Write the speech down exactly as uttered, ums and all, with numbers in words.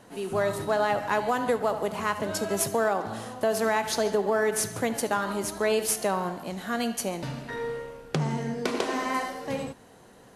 Be worth, well, I, I wonder what would happen to this world. Those are actually the words printed on his gravestone in Huntington.